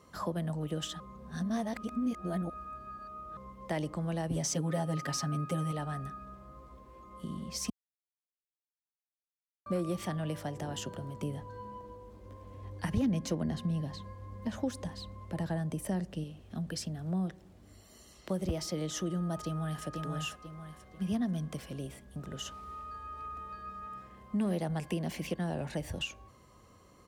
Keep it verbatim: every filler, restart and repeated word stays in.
joven orgullosa, amada Duanu, tal y como la había asegurado el casamentero de La Habana. Y sin belleza no le faltaba a su prometida. Habían hecho buenas migas, las justas, para garantizar que, aunque sin amor, podría ser el suyo un matrimonio afectuoso, medianamente feliz incluso. No era Martín aficionado a los rezos.